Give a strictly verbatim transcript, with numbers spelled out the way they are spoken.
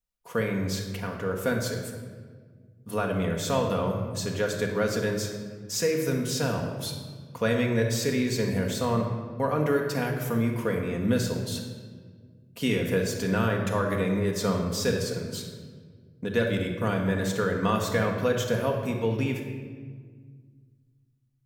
Crane's counteroffensive. Vladimir Saldo suggested residents save themselves, claiming that cities in Kherson were under attack from Ukrainian missiles. Kiev has denied targeting its own citizens. The deputy prime minister in Moscow pledged to help people leave